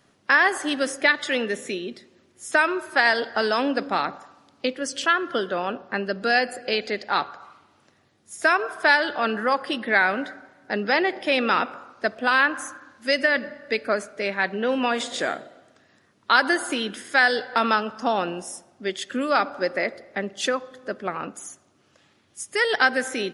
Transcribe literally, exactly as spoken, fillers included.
As he was scattering the seed, some fell along the path. It was trampled on, and the birds ate it up. Some fell on rocky ground, and when it came up, the plants withered because they had no moisture. Other seed fell among thorns, which grew up with it and choked the plants. Still other seed